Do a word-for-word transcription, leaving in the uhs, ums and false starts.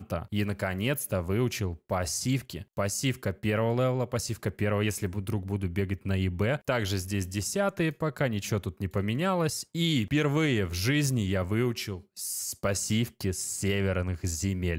И наконец-то выучил пассивки. Пассивка первого левела, пассивка первого, если вдруг буду бегать на ИБ. Также здесь десятый, пока ничего тут не поменялось. И впервые в жизни я выучил пассивки с северных земель.